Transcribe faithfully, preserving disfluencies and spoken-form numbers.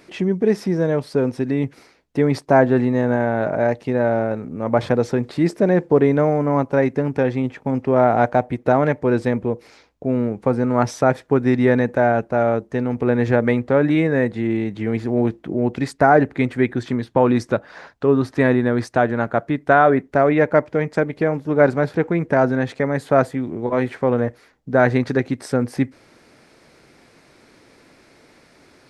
O time precisa, né? O Santos, ele tem um estádio ali, né, na, aqui na, na Baixada Santista, né? Porém, não, não atrai tanta gente quanto a, a capital, né? Por exemplo, com, fazendo uma S A F, poderia, né, tá, tá tendo um planejamento ali, né, de, de um, um outro um outro estádio, porque a gente vê que os times paulistas todos têm ali, né, o estádio na capital e tal, e a capital a gente sabe que é um dos lugares mais frequentados, né? Acho que é mais fácil, igual a gente falou, né, da gente daqui de Santos se